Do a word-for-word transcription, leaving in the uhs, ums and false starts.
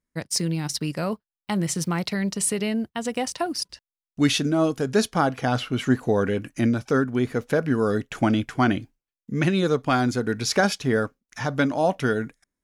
at SUNY Oswego, and this is my turn to sit in as a guest host. We should note that this podcast was recorded in the third week of February twenty twenty. Many of the plans that are discussed here have been altered